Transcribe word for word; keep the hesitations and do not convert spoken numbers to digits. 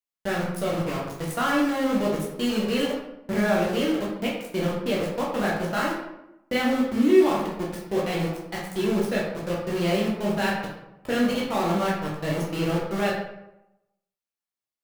som grafikdesigner, både stillbild, rörbild och text inom tv-sport och webbdesign. Det hon nu har till fokus på är just S E O, sökmotoroptimering och webb för den digitala marknadsföringsbyrån Red.